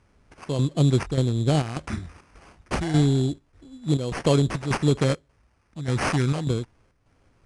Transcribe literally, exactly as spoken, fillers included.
from understanding that to, you know, starting to just look at, you know, sheer numbers.